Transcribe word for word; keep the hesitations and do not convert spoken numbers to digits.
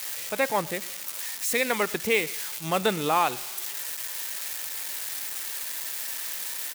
पता है कौन थे? सेकंड नंबर पे थे मदन लाल।